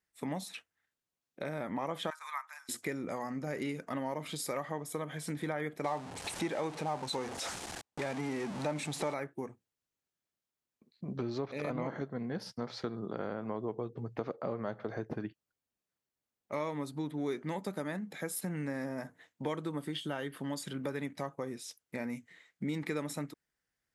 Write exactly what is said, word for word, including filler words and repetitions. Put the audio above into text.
في مصر. آآ ما أعرفش عايز أقول عندها الskill أو عندها إيه، أنا ما أعرفش الصراحة، بس أنا باحس إن في لعيبة بتلعب كتير أوي بتلعب وسايط، يعني ده مش مستوى لعيب كورة. بالظبط، آآ أنا م واحد من الناس نفس ال- الموضوع برضه متفق أوي معاك في الحتة دي. آه مضبوط، ونقطة كمان تحس إن برضه ما فيش لعيب في مصر البدني بتاعه كويس، يعني مين كده مثلًا